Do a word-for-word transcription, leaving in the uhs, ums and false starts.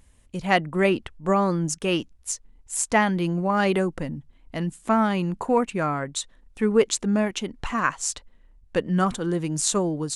It had great bronze gates, standing wide open, and fine courtyards through which the merchant passed, but not a living soul was